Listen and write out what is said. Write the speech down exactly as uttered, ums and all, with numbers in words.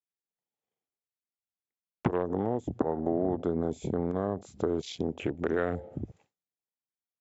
прогноз погоды на семнадцатое сентября